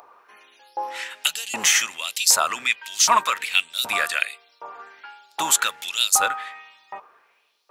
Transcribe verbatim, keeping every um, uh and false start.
अगर इन शुरुआती सालों में पोषण पर ध्यान न दिया जाए तो उसका बुरा असर